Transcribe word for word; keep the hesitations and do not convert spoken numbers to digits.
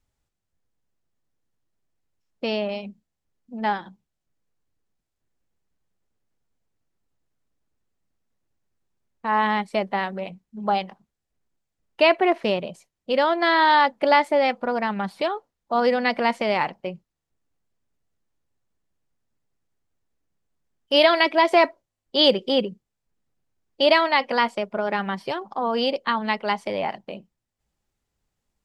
Sí, no. Ah, sí, también. Bueno, ¿qué prefieres? ¿Ir a una clase de programación o ir a una clase de arte? Ir a una clase, ir, ir, ir a una clase de programación o ir a una clase de arte.